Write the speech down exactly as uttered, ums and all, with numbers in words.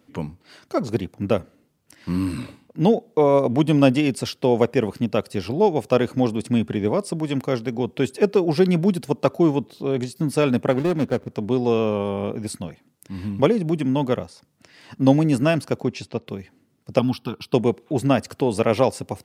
Гриппом. Как с гриппом, да. Mm. Ну, э, будем надеяться, что, во-первых, не так тяжело, во-вторых, может быть, мы и прививаться будем каждый год. То есть это уже не будет вот такой вот экзистенциальной проблемой, как это было весной. Mm-hmm. Болеть будем много раз. Но мы не знаем, с какой частотой. Потому что, чтобы узнать, кто заражался повторно,